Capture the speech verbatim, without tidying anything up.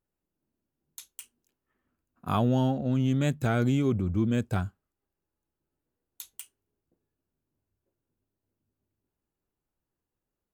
Àwọn oyin mẹ́ta rí òdòdó mẹ́ta.